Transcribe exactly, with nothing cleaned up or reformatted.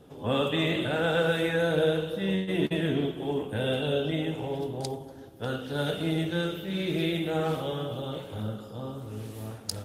وبآيات القرآن هم فتائد فينا